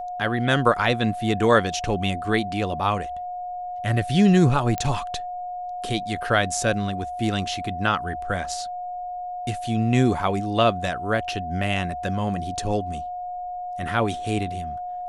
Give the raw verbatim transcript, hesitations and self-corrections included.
I remember Ivan Fyodorovich told me a great deal about it. And if you knew how he talked, Katya cried suddenly with feeling she could not repress. If you knew how he loved that wretched man at the moment he told me, and how he hated him